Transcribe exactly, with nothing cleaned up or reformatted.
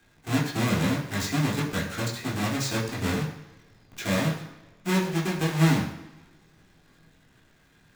The next morning, as he was at breakfast, his mother said to him, "Trot, where did you get that room?"